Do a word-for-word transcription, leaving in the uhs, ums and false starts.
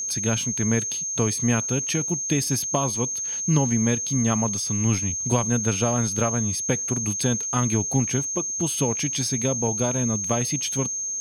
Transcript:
сегашните мерки. Той смята, че ако те се спазват, нови мерки няма да са нужни. Главният държавен здравен инспектор, доцент Ангел Кунчев, пък посочи, че сега България е на двадесет и четвърто